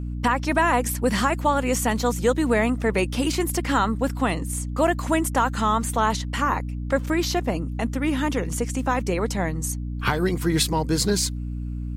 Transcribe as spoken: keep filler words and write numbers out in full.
Pack your bags with high-quality essentials you'll be wearing for vacations to come with Quince. Go to quince.com slash pack for free shipping and three sixty-five day returns. Hiring for your small business?